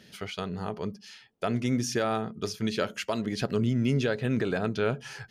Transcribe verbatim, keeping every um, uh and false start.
verstanden habe. Und dann ging es ja, das finde ich auch spannend, ich habe noch nie Ninja kennengelernt, ja,